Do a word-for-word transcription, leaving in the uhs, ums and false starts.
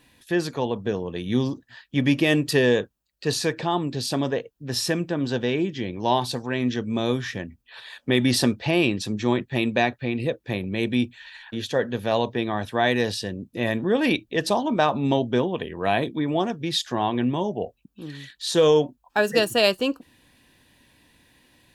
physical ability. You you begin to to succumb to some of the, the symptoms of aging, loss of range of motion, maybe some pain, some joint pain, back pain, hip pain. Maybe you start developing arthritis, and, and really it's all about mobility, right? We want to be strong and mobile. Mm-hmm. So I was going to say, I think